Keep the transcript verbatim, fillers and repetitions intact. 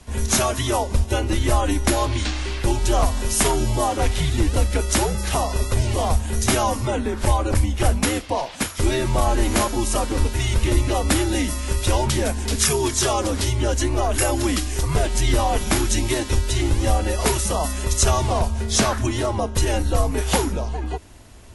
查理奥，但的压力把米，都着手马的起来的个周卡，古马只要买来把的米干内包，瑞马的阿布萨多的地给阿米里，表面秋家的一秒钟啊两位，买的呀路径个都偏呀的欧萨，查嘛下铺呀嘛偏了没好了。